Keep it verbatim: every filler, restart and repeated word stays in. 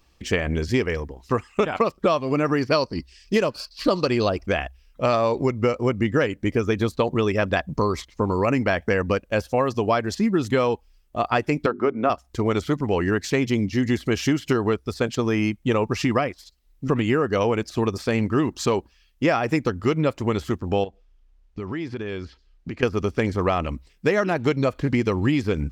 Chan, is he available for yeah. whenever he's healthy? You know, somebody like that uh, would be, would be great because they just don't really have that burst from a running back there. But as far as the wide receivers go, uh, I think they're good enough to win a Super Bowl. You're exchanging Juju Smith-Schuster with essentially, you know, Rashee Rice from a year ago, and it's sort of the same group. So, yeah, I think they're good enough to win a Super Bowl. The reason is because of the things around them. They are not good enough to be the reason